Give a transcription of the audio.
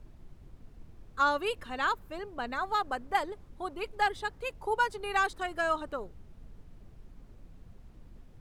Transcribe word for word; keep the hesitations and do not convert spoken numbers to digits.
આવી ખરાબ ફિલ્મ બનાવવા બદલ હું દિગ્દર્શકથી ખૂબ જ નિરાશ થઈ ગયો હતો.